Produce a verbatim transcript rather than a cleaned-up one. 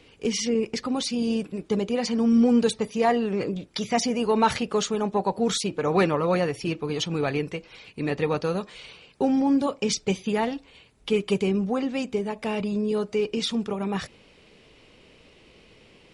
Es, es como si te metieras en un mundo especial, quizás si digo mágico suena un poco cursi, pero bueno, lo voy a decir porque yo soy muy valiente y me atrevo a todo. Un mundo especial que, que te envuelve y te da cariño, te, es un programa...